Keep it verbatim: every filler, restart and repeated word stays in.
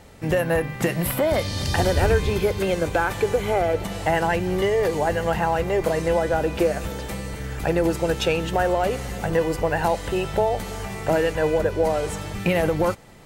Then it didn't fit. And an energy hit me in the back of the head, and I knew, I don't know how I knew, but I knew I got a gift. I knew it was going to change my life. I knew it was going to help people, but I didn't know what it was. You know, the work